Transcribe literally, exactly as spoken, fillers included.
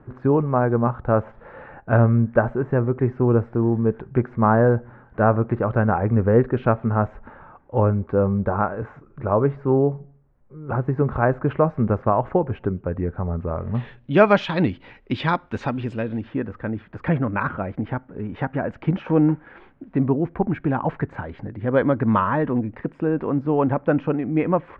Produktionen mal gemacht hast, ähm, das ist ja wirklich so, dass du mit Big Smile da wirklich auch deine eigene Welt geschaffen hast. Und ähm, da ist, glaube ich, so, hat sich so ein Kreis geschlossen. Das war auch vorbestimmt bei dir, kann man sagen, ne? Ja, wahrscheinlich. Ich habe, das habe ich jetzt leider nicht hier, das kann ich, das kann ich noch nachreichen. Ich habe ich hab ja als Kind schon den Beruf Puppenspieler aufgezeichnet. Ich habe ja immer gemalt und gekritzelt und so und habe dann schon mir immer